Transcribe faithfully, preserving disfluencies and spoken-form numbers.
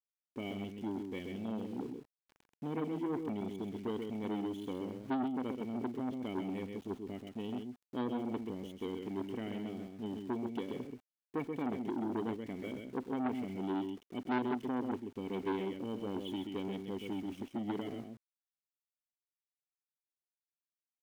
Fan i Q fem noll. Några nya opinionsundersökningar i U S A visar att den amerikanska allmänhetens uppbackning av amerikanskt stöd till Ukraina nu sjunker. Detta är mycket oroväckande och kommer sannolikt att bli en tragiskt större del av valcykeln inför tjugo tjugofyra.